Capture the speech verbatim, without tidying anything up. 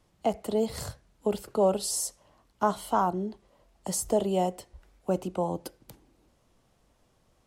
Edrych, wrth gwrs, a phan, ystyried wedi bod.